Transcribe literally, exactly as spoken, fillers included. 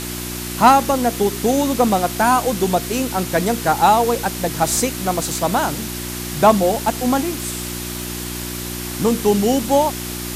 Habang natutulog ang mga tao, dumating ang kanyang kaaway at naghasik na masasamang damo at umalis. Nung tumubo